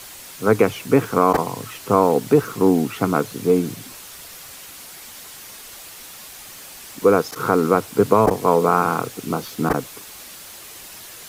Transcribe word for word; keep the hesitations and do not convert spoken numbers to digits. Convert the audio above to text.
رگش بخراش تا بخروشم از وی. گل از خلوت به باغ آورد مسند،